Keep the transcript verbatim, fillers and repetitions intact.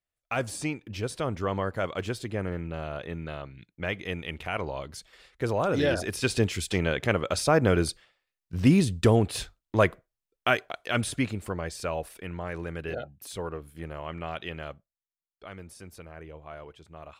I've seen just on Drum Archive, just again in uh, in um mag in, in catalogs, because a lot of yeah. these, it's just interesting. Uh, kind of a side note is these don't like. I I'm speaking for myself in my limited yeah. sort of, you know, I'm not in a. I'm in Cincinnati, Ohio, which is not a